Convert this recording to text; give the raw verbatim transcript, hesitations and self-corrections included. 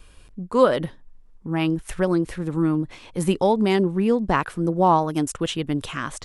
"Good," rang thrilling through the room as the old man reeled back from the wall against which he had been cast.